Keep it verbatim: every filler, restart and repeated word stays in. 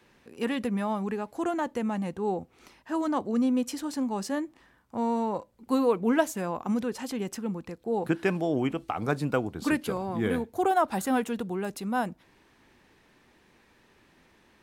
예를 들면 우리가 코로나 때만 해도 해운업 운임이 치솟은 것은 어 그걸 몰랐어요. 아무도 사실 예측을 못했고. 그때 뭐 오히려 망가진다고 그랬었죠. 그렇죠. 예. 그리고 코로나 발생할 줄도 몰랐지만